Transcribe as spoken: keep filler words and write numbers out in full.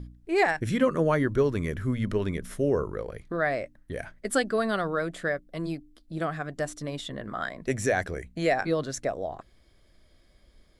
Yeah. If you don't know why you're building it, who are you building it for, really? Right. Yeah. It's like going on a road trip and you, you don't have a destination in mind. Exactly. Yeah. You'll just get lost.